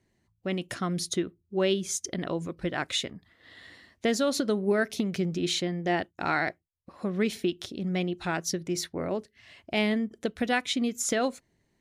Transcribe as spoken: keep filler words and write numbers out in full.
when it comes to waste and overproduction. There's also the working conditions that are horrific in many parts of this world, and the production itself